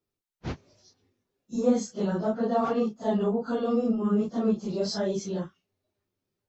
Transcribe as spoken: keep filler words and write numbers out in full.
Y es que los dos protagonistas no buscan lo mismo en esta misteriosa isla.